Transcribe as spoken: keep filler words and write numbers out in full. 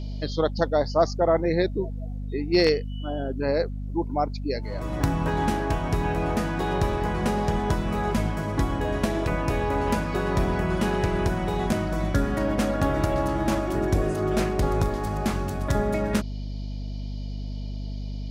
सुरक्षा का एहसास कराने हेतु ये जो है रूट मार्च किया गया।